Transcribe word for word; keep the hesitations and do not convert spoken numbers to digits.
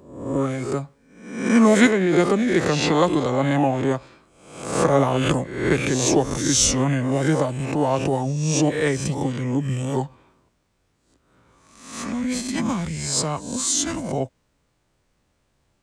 Non viene immediatamente cancellato dalla memoria, tra l'altro perché la sua professione lo aveva abituato a un uso etico dell'oblio. Florentina Marisa osservò